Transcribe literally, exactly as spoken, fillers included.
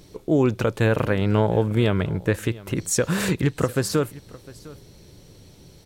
ultraterreno, ovviamente fittizio. Il professor